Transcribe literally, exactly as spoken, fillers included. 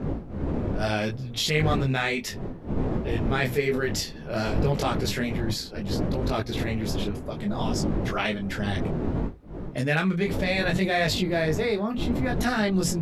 Uh, Shame on the Night. And my favorite, uh, Don't Talk to Strangers. I just Don't Talk to Strangers is a fucking awesome driving track. And then I'm a big fan. I think I asked you guys, hey, why don't you, if you got time, listen